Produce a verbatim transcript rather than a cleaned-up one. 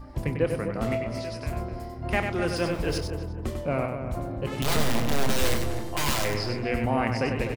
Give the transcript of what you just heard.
something different. I mean, it's just capitalism is uh, a demon in their eyes and their minds. They think